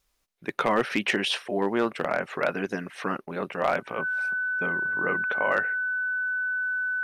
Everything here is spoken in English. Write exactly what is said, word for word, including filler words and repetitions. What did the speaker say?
The car features four-wheel drive rather than front-wheel drive of the road car.